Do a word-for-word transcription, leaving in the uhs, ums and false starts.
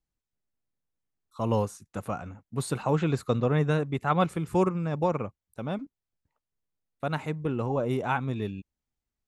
خلاص اتفقنا. بص، الحواوشي الاسكندراني ده بيتعمل في الفرن بره، تمام. فانا احب اللي هو ايه، اعمل